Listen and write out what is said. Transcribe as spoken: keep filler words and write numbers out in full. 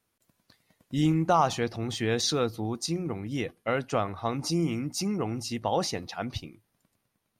因大学同学涉足金融业而转行经营金融及保险产品。